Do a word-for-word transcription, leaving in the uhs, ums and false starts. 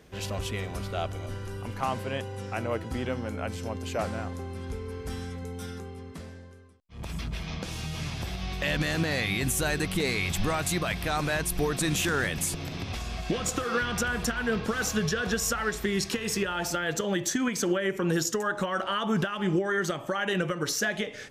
I just don't see anyone stopping him. I'm confident. I know I can beat him, and I just want the shot now. M M A Inside the Cage, brought to you by Combat Sports Insurance. Once third round time, time to impress the judges. Cyrus Fees, Casey Oxnine. It's only two weeks away from the historic card, Abu Dhabi Warriors on Friday, November second.